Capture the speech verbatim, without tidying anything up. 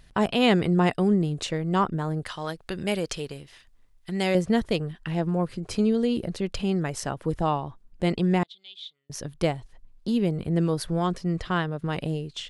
I am in my own nature not melancholic but meditative, and there is nothing I have more continually entertained myself withal than imaginations of death, even in the most wanton time of my age.